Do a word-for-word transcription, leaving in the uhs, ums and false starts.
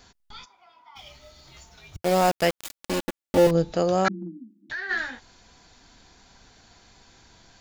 Влад, очки, укол, это ладно.